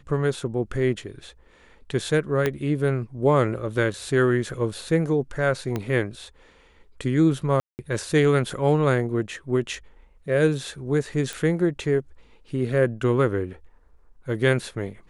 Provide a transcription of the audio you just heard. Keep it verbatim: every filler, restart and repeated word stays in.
permissible pages. To set right even one of that series of single passing hints, to use my assailant's own language, which, as with his fingertip he had delivered against me.